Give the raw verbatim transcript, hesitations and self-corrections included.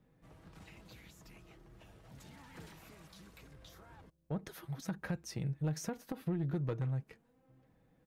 Interesting. Do you really think you can trap? What the fuck was that cutscene? It like started off really good, but then like